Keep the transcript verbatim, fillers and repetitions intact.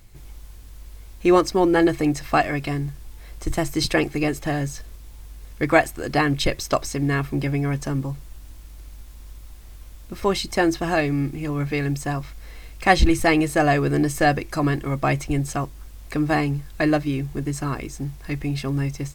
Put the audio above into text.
He wants more than anything to fight her again, to test his strength against hers. Regrets that the damn chip stops him now from giving her a tumble. Before she turns for home, he'll reveal himself, casually saying his hello with an acerbic comment or a biting insult, conveying "I love you" with his eyes and hoping she'll notice.